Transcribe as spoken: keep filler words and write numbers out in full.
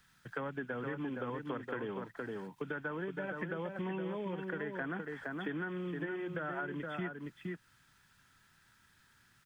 کله د دورې مونږ دعوت ورکړی و خو د دورې داسې دعوت مونږ نو ورکړی کنه چې نن د آرمي چیف